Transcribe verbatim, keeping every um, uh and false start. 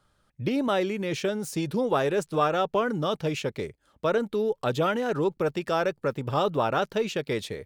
Demyelination સીધું virus દ્વારા પણ ન થઈ શકે, પરંતુ અજાણ્યા રોગપ્રતિકારક પ્રતિભાવ દ્વારા થઈ શકે છે.